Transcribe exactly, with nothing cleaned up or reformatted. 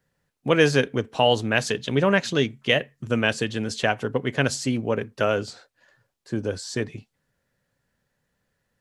what is it with Paul's message? And we don't actually get the message in this chapter, but we kind of see what it does to the city.